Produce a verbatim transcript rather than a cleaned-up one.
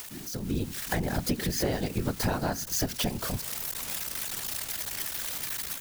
sowie eine Artikelserie über Taras Schewtschenko.